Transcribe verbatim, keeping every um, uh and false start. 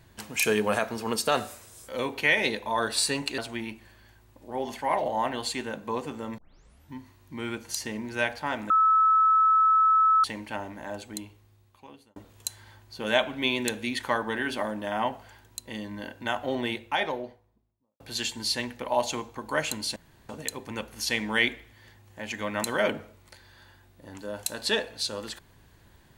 I'll show you what happens when it's done. Okay, our sync, as we roll the throttle on, you'll see that both of them move at the same exact time, the same time as we close them. So that would mean that these carburetors are now in not only idle position sync, but also progression sync. So they open up at the same rate as you're going down the road. And uh, that's it. So this